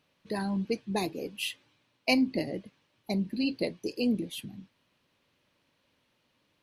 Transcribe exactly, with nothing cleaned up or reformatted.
down with baggage, entered, and greeted the Englishman.